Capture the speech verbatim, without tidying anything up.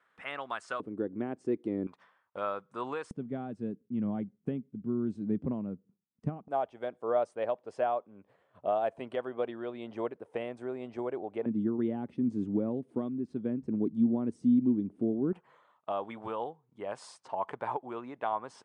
panel, myself and Greg Matzek, and uh, the list of guys that, you know, I think the Brewers, they put on a top-notch event for us. They helped us out, and uh, I think everybody really enjoyed it. The fans really enjoyed it. We'll get into your reactions as well from this event and what you want to see moving forward. Uh, we will, yes, talk about Willy Adames